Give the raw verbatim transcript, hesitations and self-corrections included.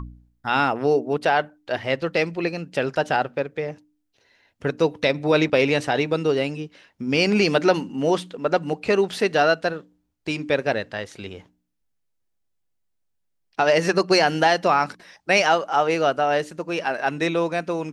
हाँ, वो वो चार है तो टेम्पू, लेकिन चलता चार पैर पे है। फिर तो टेम्पू वाली पहेलियां सारी बंद हो जाएंगी। मेनली मतलब मोस्ट मतलब मुख्य रूप से ज्यादातर तीन पैर का रहता है इसलिए। अब ऐसे तो कोई अंधा है तो आंख नहीं। अब अब एक बताओ, ऐसे तो कोई अ- अंधे लोग हैं तो